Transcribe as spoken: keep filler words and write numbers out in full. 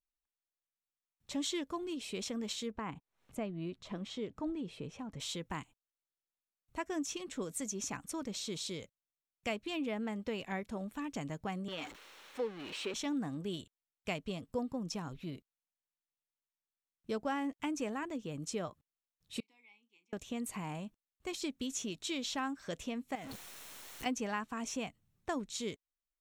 城市公立学生的失败在于城市公立学校的失败。他更清楚自己想做的事是改变人们对儿童发展的观念，赋予学生能力，改变公共教育。有关安杰拉的研究，许多人研究天才，但是比起智商和天分，安杰拉发现斗志